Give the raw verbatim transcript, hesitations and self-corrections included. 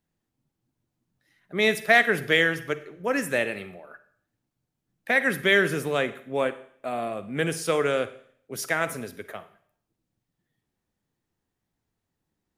I mean, it's Packers-Bears, but what is that anymore? Packers-Bears is like what uh, Minnesota-Wisconsin has become.